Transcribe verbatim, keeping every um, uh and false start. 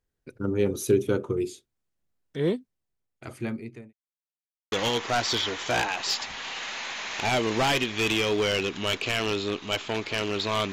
أفلام هي مثلت فيها كويس. ايه أفلام إيه تاني؟ The whole classes are fast. I have a Ride It video where the, my cameras, my phone camera's on.